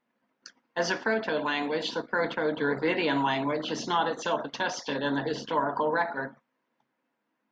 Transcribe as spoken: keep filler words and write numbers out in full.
As a proto-language, the Proto-Dravidian language is not itself attested in the historical record.